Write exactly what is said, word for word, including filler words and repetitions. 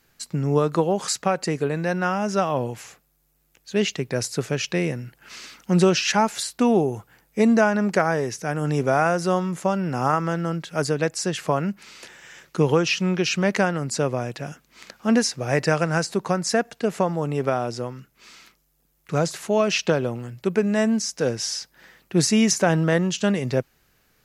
nur Geruchspartikel in der Nase auf. Es ist wichtig, das zu verstehen. Und so schaffst du in deinem Geist ein Universum von Namen und also letztlich von Gerüchen, Geschmäckern und so weiter. Und des Weiteren hast du Konzepte vom Universum. Du hast Vorstellungen, du benennst es. Du siehst einen Menschen und interpretierst.